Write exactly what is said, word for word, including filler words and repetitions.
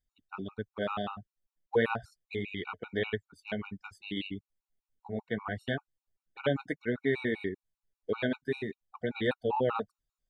y tal vez pueda, puedas eh, aprender exclusivamente así como que magia. Realmente creo que obviamente aprendería todo, ¿verdad?